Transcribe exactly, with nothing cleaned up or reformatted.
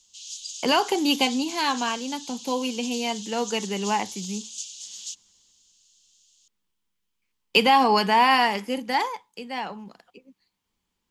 اللي هو كان بيغنيها مع لينا الطهطاوي اللي هي البلوجر دلوقتي دي. ايه ده؟ هو ده غير ده؟ ايه ده أم...